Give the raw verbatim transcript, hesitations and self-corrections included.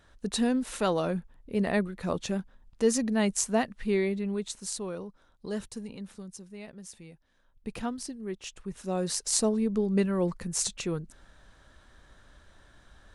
The term fallow in agriculture designates that period in which the soil, left to the influence of the atmosphere, becomes enriched with those soluble mineral constituents